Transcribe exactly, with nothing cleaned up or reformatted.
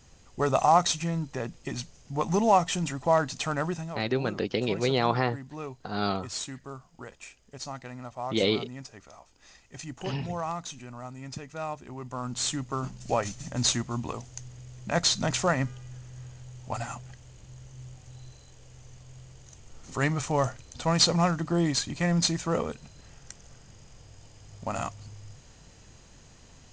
where the oxygen that is what little oxygen is required to turn everything up. Hai đứa mình tự trải nghiệm với nhau ha. À. Vậy if you put more oxygen around the intake valve, it would burn super white and super blue. Next next frame. One out. Frame before, twenty-seven hundred degrees. You can't even see through it. One out.